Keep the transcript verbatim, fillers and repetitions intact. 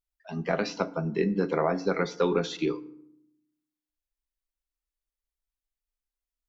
Encara està pendent de treballs de restauració.